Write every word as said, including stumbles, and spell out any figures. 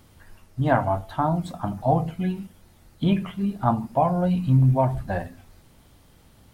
Nearby towns are Otley, Ilkley and Burley in Wharfedale.